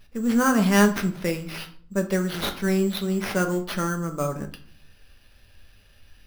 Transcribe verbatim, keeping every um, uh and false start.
It was not a handsome face, but there was a strangely subtle charm about it.